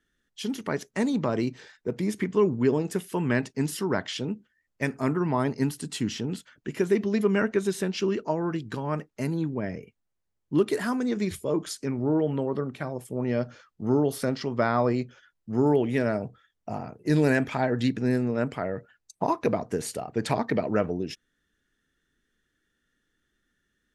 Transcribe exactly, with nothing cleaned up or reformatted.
Shouldn't surprise anybody that these people are willing to foment insurrection and undermine institutions because they believe America is essentially already gone anyway. Look at how many of these folks in rural Northern California, rural Central Valley, rural, you know, uh, Inland Empire, deep in the Inland Empire, talk about this stuff. They talk about revolution.